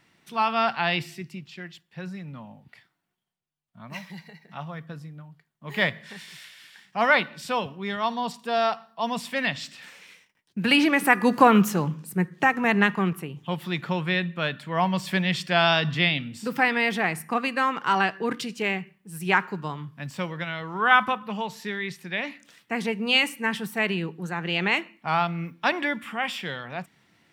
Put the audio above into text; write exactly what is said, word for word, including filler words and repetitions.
Sláva aj City Church Pezinok. Áno? Ahoj, Pezinok. Okay. All right, so we are almost, uh, almost finished. Blížime sa ku koncu. Sme takmer na konci. Hopefully COVID, but we're almost finished uh, James. Dúfajme, že aj s covidom, ale určite s Jakubom. And so we're going to wrap up the whole series today. Takže dnes našu sériu uzavrieme. Um, under pressure. That's